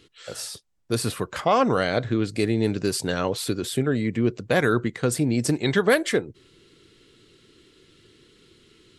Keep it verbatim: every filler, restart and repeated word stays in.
Yes. This is for Conrad, who is getting into this now. So the sooner you do it, the better, because he needs an intervention.